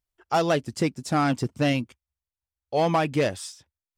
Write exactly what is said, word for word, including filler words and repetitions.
I'd like to take the time to thank all my guests